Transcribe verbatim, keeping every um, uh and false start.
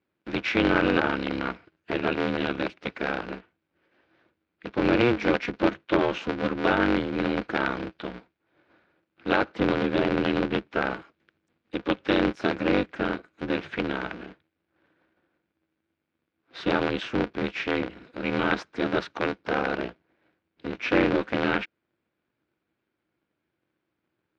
vicino all'anima è la linea verticale. Il pomeriggio ci portò suburbani in un canto. L'attimo divenne nudità e potenza greca del finale. Siamo i supplici rimasti ad ascoltare il cielo che nasce